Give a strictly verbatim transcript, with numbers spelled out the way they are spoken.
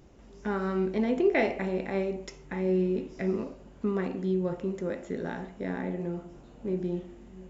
um and I think I I I I I'm might be working towards it lah ya I don't know maybe